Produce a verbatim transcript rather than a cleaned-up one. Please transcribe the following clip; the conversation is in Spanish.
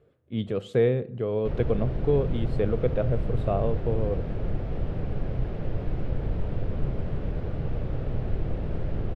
Y yo sé, yo te conozco y sé lo que te has esforzado por,